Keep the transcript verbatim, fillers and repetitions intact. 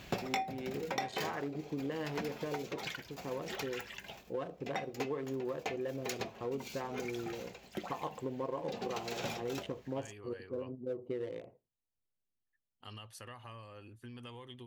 مشاعري دي كلها هي فعلا اللي كنت حاسسها وقت وقت بقى رجوعي، ووقت اللي انا لما حاولت اعمل تأقلم مرة اخرى على العيشة في مصر ايوه ايوه والكلام ده وكده يعني. انا بصراحة الفيلم ده برضه